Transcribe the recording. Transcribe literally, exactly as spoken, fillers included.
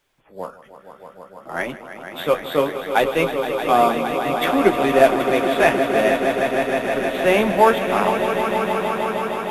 work. All right? So, so I think um, intuitively that would make sense. That the same horsepower